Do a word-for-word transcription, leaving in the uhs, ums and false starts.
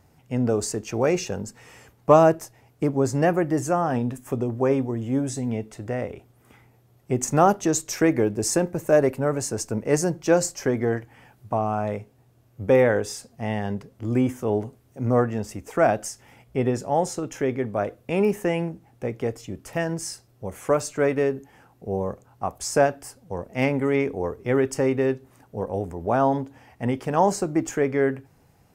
in those situations, but it was never designed for the way we're using it today. It's not just triggered, the sympathetic nervous system isn't just triggered by bears and lethal emergency threats. It is also triggered by anything that gets you tense or frustrated or upset or angry or irritated or overwhelmed. And it can also be triggered